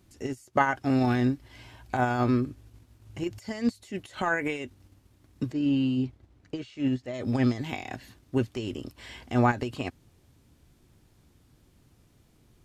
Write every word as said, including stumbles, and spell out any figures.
is spot on. Um, he tends to target the issues that women have with dating and why they can't